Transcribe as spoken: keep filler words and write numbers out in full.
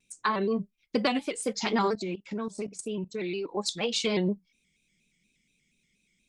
Um, the benefits of technology can also be seen through automation,